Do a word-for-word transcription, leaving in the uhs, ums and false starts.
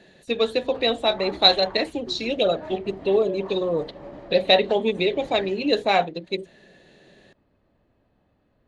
Se você for pensar bem, faz até sentido, ela optou ali pelo. Prefere conviver com a família, sabe? Do que